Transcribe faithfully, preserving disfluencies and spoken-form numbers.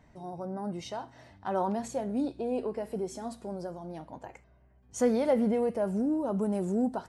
ronronnement du chat. Alors merci à lui et au Café des Sciences pour nous avoir mis en contact. Ça y est, la vidéo est à vous, abonnez-vous, partagez.